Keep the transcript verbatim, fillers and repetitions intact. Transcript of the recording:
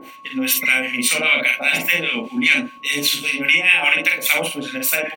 en nuestra emisora Catástrofe de Julián. Eh, su señoría, ahorita que estamos pues en esta época